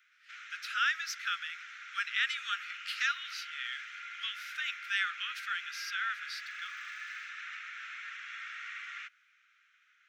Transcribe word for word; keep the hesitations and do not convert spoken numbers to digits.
The time is coming when anyone who kills you will think they are offering a service to God.